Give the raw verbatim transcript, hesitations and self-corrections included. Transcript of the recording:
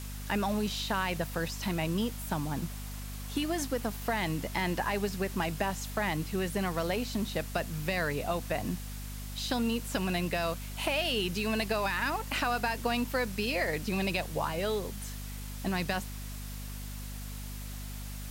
I'm always shy the first time I meet someone. He was with a friend, and I was with my best friend who is in a relationship but very open. She'll meet someone and go, "Hey, do you want to go out? How about going for a beer? Do you want to get wild?" And my best